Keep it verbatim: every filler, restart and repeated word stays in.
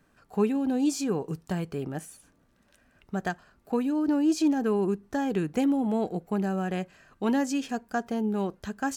雇用の維持を訴えています。また、雇用の維持などを訴えるデモも行われ、同じ百貨店の高